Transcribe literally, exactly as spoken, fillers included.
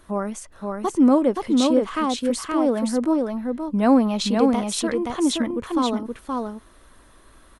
Horus, Horus, what motive what could motive she have had she for spoiling, her, spoiling her book, knowing as she knowing did that certain, that punishment, certain would, punishment follow. would follow?